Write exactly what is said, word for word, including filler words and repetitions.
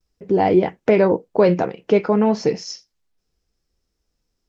playa, pero cuéntame, ¿qué conoces?